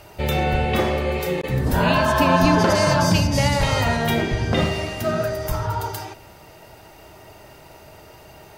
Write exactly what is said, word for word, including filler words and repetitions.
Please can you help me now?